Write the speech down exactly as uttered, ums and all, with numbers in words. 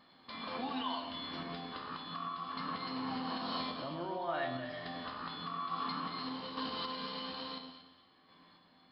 Uno. Number one.